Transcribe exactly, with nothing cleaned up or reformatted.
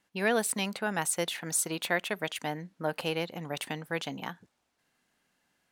You are listening to a message from City Church of Richmond, located in Richmond, Virginia.